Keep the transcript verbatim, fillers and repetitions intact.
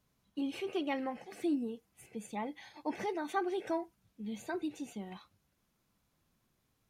Il fut également conseiller spécial auprès d'un fabricant de synthétiseurs.